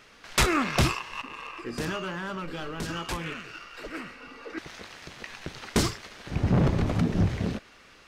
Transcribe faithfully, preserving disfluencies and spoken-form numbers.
There's another hammer guy running up on you.